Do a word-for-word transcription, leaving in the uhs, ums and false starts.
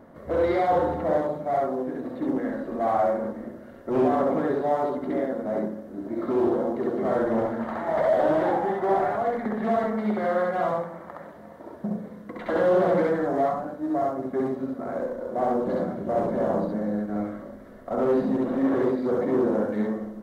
But the reality calls the five will finish two minutes alive. And we want to play as long as we can tonight. It'd be cool. We'll get a party going. I'd like you to join me there right now. I know I've been here a while. I see a lot of new faces, a lot of pals, man. And uh, I know you see a few faces up here that are new.